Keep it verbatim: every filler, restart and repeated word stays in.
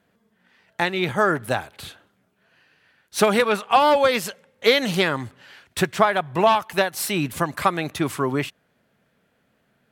And he heard that. So it was always in him to try to block that seed from coming to fruition.